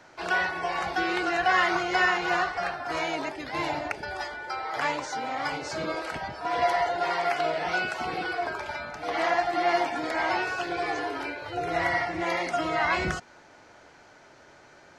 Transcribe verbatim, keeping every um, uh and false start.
عيشي